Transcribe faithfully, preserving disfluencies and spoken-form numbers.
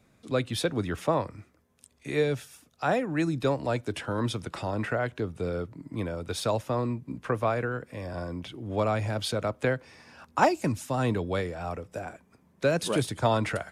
like you said with your phone, if I really don't like the terms of the contract of the, you know, the cell phone provider and what I have set up there, I can find a way out of that. That's right. Just a contract.